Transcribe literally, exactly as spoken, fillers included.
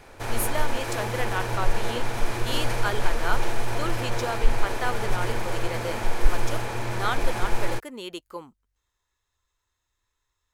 இஸ்லாமிய சந்திர நாட்காட்டியில் ஈத் அல் அதா துல் ஹிஜ்ஜாவின் பத்தாவது நாளில் வருகிறது மற்றும் நான்கு நாட்களுக்கு நீடிக்கும்.